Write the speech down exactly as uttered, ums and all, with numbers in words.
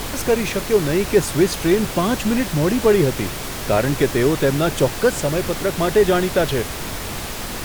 કરી શક્યો નહીં કે સ્વિસ ટ્રેન પાંચ મિનિટ મોડી પડી હતી, કારણ કે તેઓ તેમના ચોક્કસ સમયપત્રક માટે જાણીતા છે.